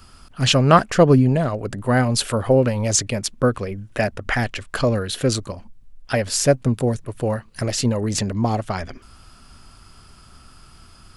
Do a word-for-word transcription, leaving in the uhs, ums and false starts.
I shall not trouble you now with the grounds for holding as against Berkeley that the patch of color is physical. I have set them forth before, and I see no reason to modify them.